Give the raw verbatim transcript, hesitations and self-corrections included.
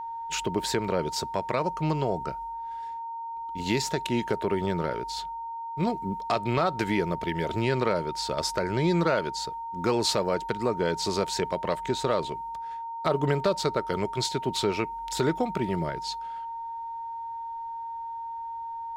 чтобы всем нравиться. Поправок много. Есть такие, которые не нравятся. Ну, одна-две, например, не нравятся, остальные нравятся. Голосовать предлагается за все поправки сразу. Аргументация такая, ну, Конституция же целиком принимается.